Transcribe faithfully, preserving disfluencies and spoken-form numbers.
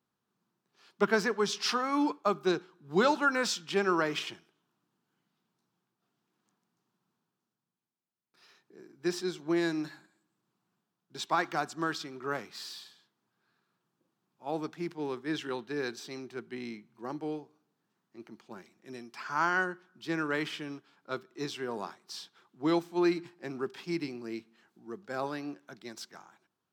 Because it was true of the wilderness generation. This is when, despite God's mercy and grace, all the people of Israel did seem to be grumble and complain. An entire generation of Israelites willfully and repeatedly rebelling against God.